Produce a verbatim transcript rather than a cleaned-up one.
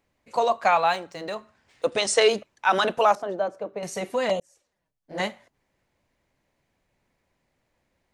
colocar lá, entendeu? Eu pensei, a manipulação de dados que eu pensei foi essa, né?